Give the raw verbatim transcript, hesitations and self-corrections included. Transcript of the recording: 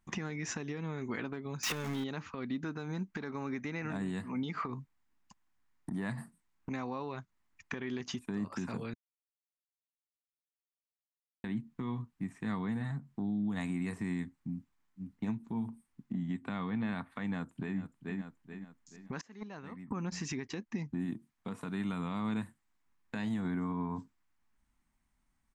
última que salió, no me acuerdo cómo se llama, mi villano favorito también, pero como que tienen un, ah, yeah. un hijo. ¿Ya? Yeah. Una guagua. Es terrible chistosa, weón. He visto que sea buena. Hubo una que vi hace un tiempo y que estaba buena, la Final Freddy. ¿Va a salir la dos? O no sé si cachaste. Sí, va a salir la dos ahora. Este año, pero